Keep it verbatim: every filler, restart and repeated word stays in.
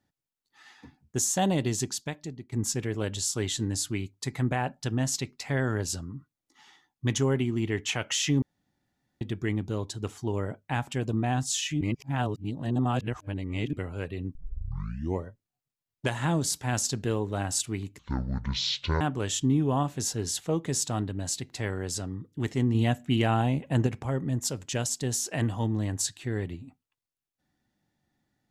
The Senate is expected to consider legislation this week to combat domestic terrorism. Majority Leader Chuck Schumer to bring a bill to the floor after the mass shooting in a neighborhood in New York. The House passed a bill last week that would establish new offices focused on domestic terrorism within the F B I and the Departments of Justice and Homeland Security.